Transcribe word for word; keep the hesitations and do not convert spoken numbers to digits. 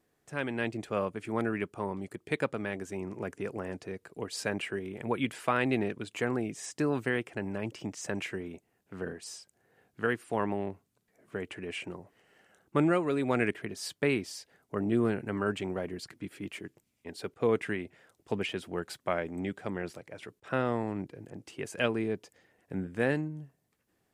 Time in nineteen twelve, if you want to read a poem, you could pick up a magazine like The Atlantic or Century, and what you'd find in it was generally still very kind of nineteenth century verse. Very formal, very traditional. Monroe really wanted to create a space where new and emerging writers could be featured. And so Poetry publishes works by newcomers like Ezra Pound and, and T S Eliot. And then